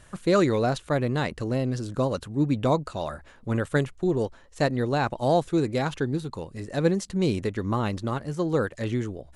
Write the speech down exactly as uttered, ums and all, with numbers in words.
Her failure last Friday night to land Missus Gullett's ruby dog collar when her French poodle sat in your lap all through the Gaster musical is evidence to me that your mind's not as alert as usual.